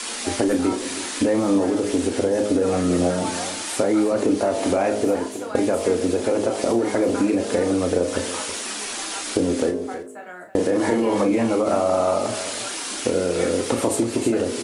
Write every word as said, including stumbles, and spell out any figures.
الحاجات دي دايما موجوده في الذكريات، ودايما في اي وقت انت بتبقى عايز كده ترجع في ذاكرتك، اول حاجه بتجيلك ايام المدرسه. كانت ايام حلوه ومليانه بقى تفاصيل كتيره.